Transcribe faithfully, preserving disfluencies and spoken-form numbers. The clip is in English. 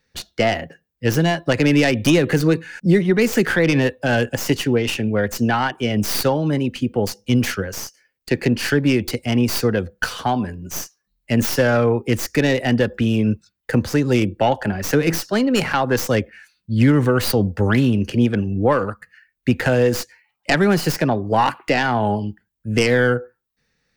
dead, isn't it? Like, I mean, the idea, because you're, you're basically creating a, a, a situation where it's not in so many people's interests to contribute to any sort of commons. And so it's going to end up being completely balkanized. So explain to me how this like universal brain can even work, because everyone's just going to lock down their